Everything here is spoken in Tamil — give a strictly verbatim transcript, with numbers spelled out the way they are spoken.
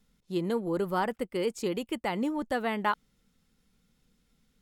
இன்னும் ஒரு வாரத்துக்கு செடிக்கு தண்ணி ஊத்த வேண்டாம்.